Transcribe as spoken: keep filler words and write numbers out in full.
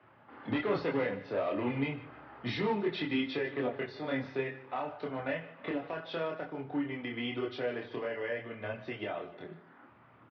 Di conseguenza, alunni, Jung ci dice che la persona in sé altro non è che la facciata con cui l'individuo cela il suo vero ego innanzi agli altri.